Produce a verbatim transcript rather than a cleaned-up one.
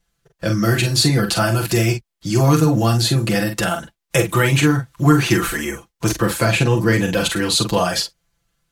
Emergency or time of day, you're the ones who get it done. At Grainger, we're here for you with professional-grade industrial supplies.